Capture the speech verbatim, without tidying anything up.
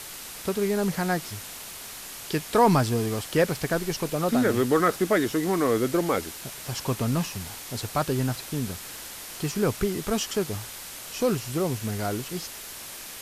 το έτρωγε ένα μηχανάκι. Και τρόμαζε ο οδηγός και έπεφτε κάτω και σκοτωνόταν. Ναι, δεν μπορεί να χτυπάει, όχι μόνο δεν τρομάζει. Θα, θα σκοτωνόσουν, θα σε πάταγε ένα αυτοκίνητο. Και σου λέω, πρόσεξε το. Σε όλους τους δρόμους μεγάλους έχει